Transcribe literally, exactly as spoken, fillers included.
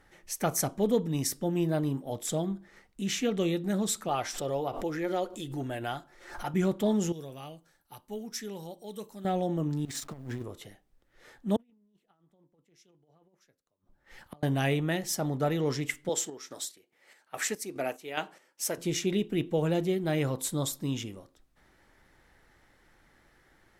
Stať sa podobný spomínaným otcom, išiel do jedného z kláštorov a požiadal igumena, aby ho tonzúroval a poučil ho o dokonalom mníšskom živote. Nový mních Anton potešil Boha vo všetkom, ale najmä sa mu darilo žiť v poslušnosti a všetci bratia sa tešili pri pohľade na jeho cnostný život.